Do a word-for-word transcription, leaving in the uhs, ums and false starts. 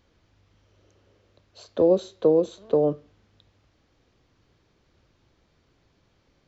сто сто сто